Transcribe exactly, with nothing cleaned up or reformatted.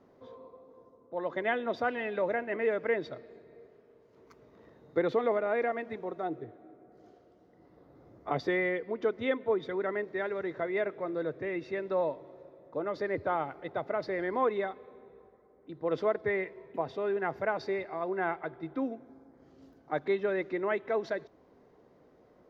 por lo general no salen en los grandes medios de prensa, pero son los verdaderamente importantes. Hace mucho tiempo, y seguramente Álvaro y Javier cuando lo esté diciendo conocen esta, esta frase de memoria, y por suerte pasó de una frase a una actitud, aquello de que no hay causa